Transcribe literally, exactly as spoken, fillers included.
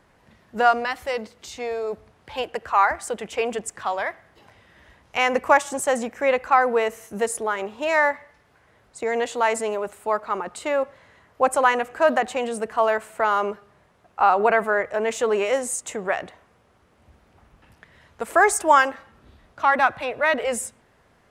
the method to paint the car, so to change its color. And the question says you create a car with this line here. So you're initializing it with four comma two. What's a line of code that changes the color from uh, whatever it initially is to red? The first one, car.paintRed, is